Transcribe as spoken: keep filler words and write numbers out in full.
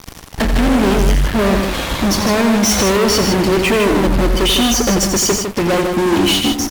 Inspiring stories of individual politicians and specific developing nations.